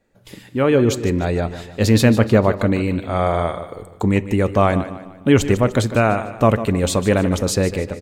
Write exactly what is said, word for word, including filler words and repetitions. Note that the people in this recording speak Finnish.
Joo, joo, justiin näin. Ja esim. Sen takia vaikka niin, äh, kun miettii jotain, no justiin vaikka sitä Tarkkini, jossa on vielä enemmän sitä C G:tä